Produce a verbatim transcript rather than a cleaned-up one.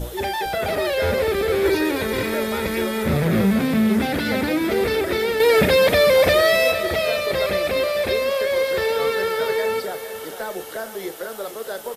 Buscando y esperando la pelota de